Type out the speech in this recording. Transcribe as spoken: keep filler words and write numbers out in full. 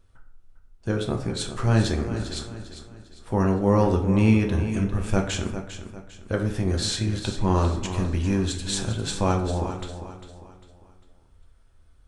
There is nothing surprising in this, for in a world of need and imperfection, everything is seized upon which can be used to satisfy want.